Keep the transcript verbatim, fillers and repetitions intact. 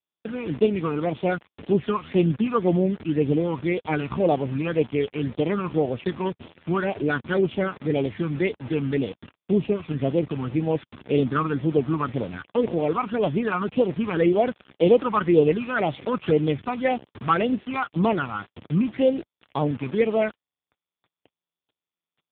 El técnico del Barça puso sentido común y desde luego que alejó la posibilidad de que el terreno de juego seco fuera la causa de la lesión de Dembélé. Puso sensatez, como decimos, el entrenador del Fútbol Club Barcelona. Hoy juega el Barça a las diez de la noche, recibe al Eibar. El otro partido de Liga a las ocho en Mestalla, Valencia, Málaga. Michel, aunque pierda,